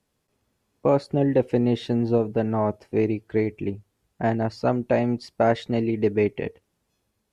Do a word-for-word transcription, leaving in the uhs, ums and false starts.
Personal definitions of the North vary greatly, and are sometimes passionately debated.